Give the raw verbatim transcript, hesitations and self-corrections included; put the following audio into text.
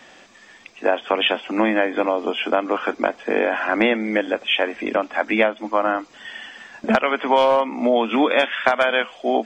که در سال شصت و نه این عزیزان آزاد شدن رو خدمت همه ملت شریف ایران تبریک عرض میکنم. در رابطه با موضوع خبر خوب